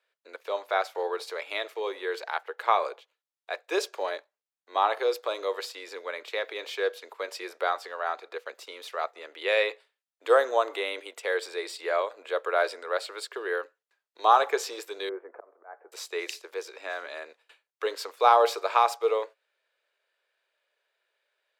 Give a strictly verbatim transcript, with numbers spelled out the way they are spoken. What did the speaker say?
and the film fast forwards to a handful of years after college. At this point, Monica is playing overseas and winning championships, and Quincy is bouncing around to different teams throughout the N B A. During one game, he tears his A C L, jeopardizing the rest of his career. Monica sees the news and comes back to the States to visit him and bring some flowers to the hospital.